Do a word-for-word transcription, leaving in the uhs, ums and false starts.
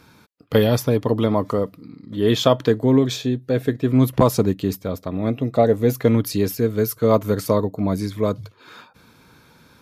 Păi asta e problema, că iei șapte goluri și efectiv nu-ți pasă de chestia asta. În momentul în care vezi că nu-ți iese, vezi că adversarul, cum a zis Vlad,